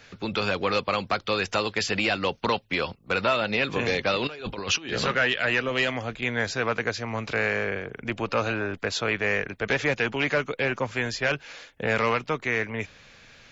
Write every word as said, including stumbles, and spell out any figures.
puntos de acuerdo para un pacto de Estado que sería lo propio, ¿verdad, Daniel? Porque sí, cada uno ha ido por lo suyo. Eso, ¿no? Que ayer lo veíamos aquí en ese debate que hacíamos entre diputados del P S O E y del P P. Fíjate, hoy publica el, el Confidencial, eh, Roberto, que el Ministerio